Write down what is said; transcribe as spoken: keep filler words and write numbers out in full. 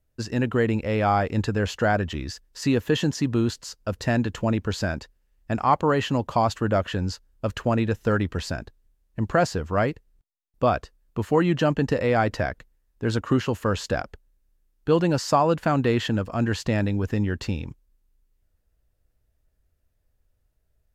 is integrating A I into their strategies see efficiency boosts of ten to twenty percent and operational cost reductions of twenty to thirty percent. Impressive, right? But before you jump into A I tech, there's a crucial first step: building a solid foundation of understanding within your team.